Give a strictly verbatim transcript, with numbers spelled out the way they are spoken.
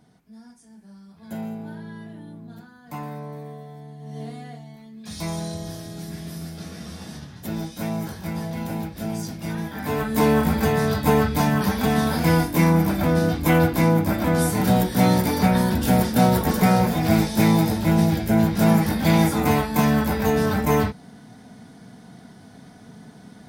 夏が終わる前に